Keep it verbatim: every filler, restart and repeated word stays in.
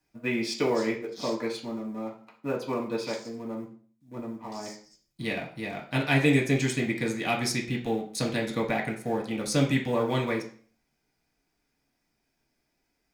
the story that's focused when I'm. Uh, that's what I'm dissecting when I'm when I'm high. Yeah, yeah, and I think it's interesting because the, obviously people sometimes go back and forth. You know, some people are one way.